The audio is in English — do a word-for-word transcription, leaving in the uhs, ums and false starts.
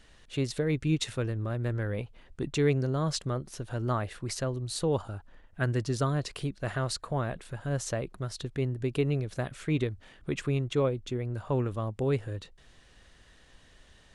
She is very beautiful in my memory, but during the last months of her life we seldom saw her, and the desire to keep the house quiet for her sake must have been the beginning of that freedom which we enjoyed during the whole of our boyhood.